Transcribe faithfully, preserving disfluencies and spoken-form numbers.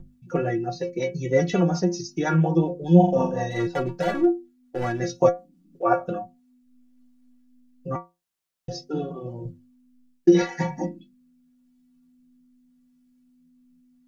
y no sé qué, y de hecho nomás existía el modo uno de solitario o en squad cuatro. No, esto